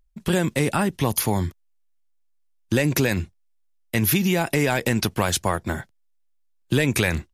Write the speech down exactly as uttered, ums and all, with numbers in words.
Prem A I-platform. Lenklen, NVIDIA A I Enterprise Partner. Lenklen,